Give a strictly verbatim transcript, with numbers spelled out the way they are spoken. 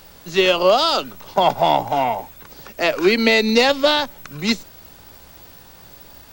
The rug? uh, we may never be